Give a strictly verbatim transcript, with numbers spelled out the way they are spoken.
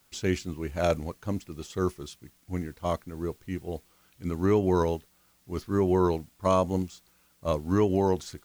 conversations we had and what comes to the surface when you're talking to real people in the real world with real world problems, uh, real world success.